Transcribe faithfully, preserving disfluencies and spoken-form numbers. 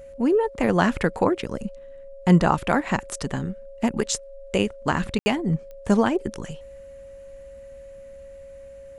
We met their laughter cordially, and doffed our hats to them, at which they laughed again, delightedly.